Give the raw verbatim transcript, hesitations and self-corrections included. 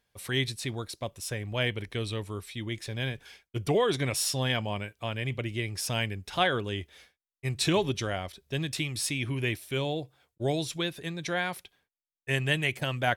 Free agency works about the same way, but it goes over a few weeks, and then it, the door is going to slam on it, on anybody getting signed entirely until the draft. Then the teams see who they fill roles with in the draft, and then they come back